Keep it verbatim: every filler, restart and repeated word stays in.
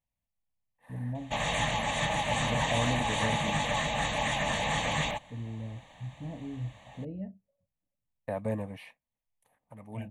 بالمنطق. ده حوالي دلوقتي ال- اسمها ايه؟ سحلية. تعبان يا باشا، انا بقول